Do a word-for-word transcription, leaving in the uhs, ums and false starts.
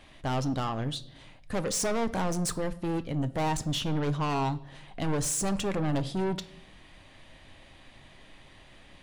thousand dollars. Covered several thousand square feet in the vast machinery hall and was centered around a huge